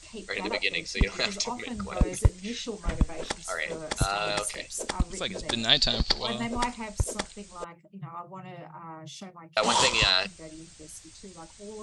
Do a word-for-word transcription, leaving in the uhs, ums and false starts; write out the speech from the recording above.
keep right in the beginning, so you don't have to make one. Those initial motivations All right. for uh, okay. It's like it's been nighttime for a while. And they might have something like, you know, I want to uh, show my kids. That one thing, yeah. Go to university too, like all